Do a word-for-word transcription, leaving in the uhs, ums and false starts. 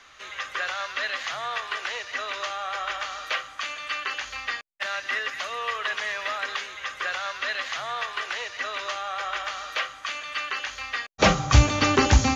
जरा मेरे सामने तो आ, मेरा दिल तोड़ने वाली जरा मेरे सामने तो आ।